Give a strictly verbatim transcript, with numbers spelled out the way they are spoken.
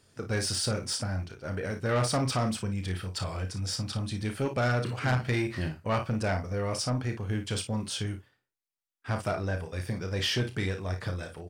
that there's a certain standard. I mean, there are some times when you do feel tired, and sometimes you do feel bad or happy yeah. or up and down. But there are some people who just want to have that level. They think that they should be at like a level,